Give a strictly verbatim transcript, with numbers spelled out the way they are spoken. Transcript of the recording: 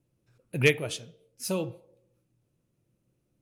A great question. So